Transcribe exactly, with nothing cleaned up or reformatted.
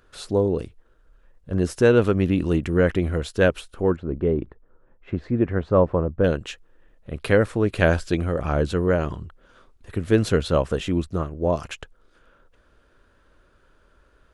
slowly, and instead of immediately directing her steps towards the gate, she seated herself on a bench, and carefully casting her eyes around, to convince herself that she was not watched.